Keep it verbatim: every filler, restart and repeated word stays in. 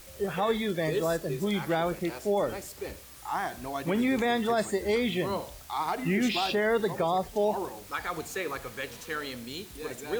how you evangelize and who you gravitate towards. I had no idea. When you evangelize to Asians, Bro, how do you, you share the gospel? Like I would say, like a vegetarian meat, yeah, but it's exactly. really